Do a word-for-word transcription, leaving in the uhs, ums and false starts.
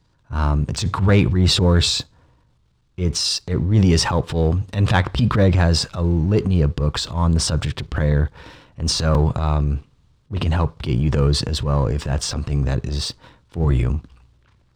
Um, it's a great resource. It's it really is helpful. In fact, Pete Greig has a litany of books on the subject of prayer, and so um, we can help get you those as well if that's something that is for you.